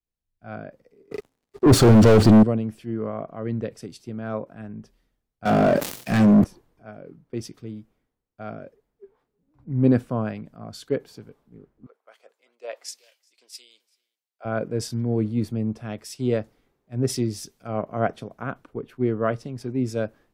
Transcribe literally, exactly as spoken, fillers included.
uh, also involved in running through our, our index H T M L and uh, and uh, basically uh, minifying our scripts. If we look back at index, you can see uh, there's some more usemin tags here, and this is our, our actual app which we're writing. So these are